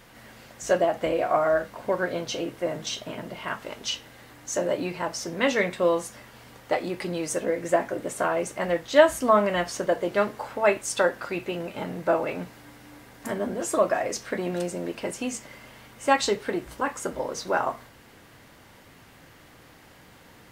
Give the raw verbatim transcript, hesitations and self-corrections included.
so that they are quarter inch, eighth inch, and half inch, so that you have some measuring tools that you can use that are exactly the size, and they're just long enough so that they don't quite start creeping and bowing. And then this little guy is pretty amazing because he's, he's actually pretty flexible as well.